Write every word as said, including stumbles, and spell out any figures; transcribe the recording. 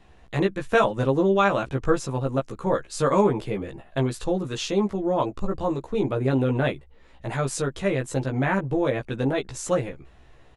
And it befell that a little while after Perceval had left the court, Sir Owain came in, and was told of the shameful wrong put upon the queen by the unknown knight, and how Sir Kay had sent a mad boy after the knight to slay him.